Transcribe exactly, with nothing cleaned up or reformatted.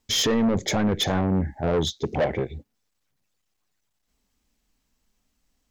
shame of Chinatown has departed.